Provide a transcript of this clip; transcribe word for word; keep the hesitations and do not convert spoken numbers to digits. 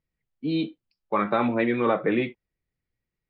Y cuando estábamos ahí viendo la película,